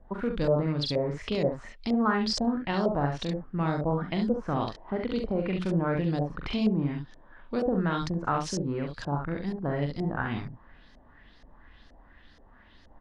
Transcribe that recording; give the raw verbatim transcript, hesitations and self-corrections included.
for building was very scarce, and limestone, alabaster, marble, and basalt had to be taken from northern Mesopotamia, where the mountains also yield copper and lead and iron.